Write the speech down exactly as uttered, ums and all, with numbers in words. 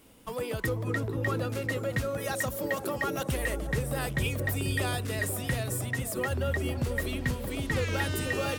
àwọn èèyàn tó burúkú wọn lọ méje méje ó yà sọ fún wọn kọ́ máa lọ kẹrẹ̀. Is that gifty and S C F C this one no be movie movie tó bá ti wọ́n.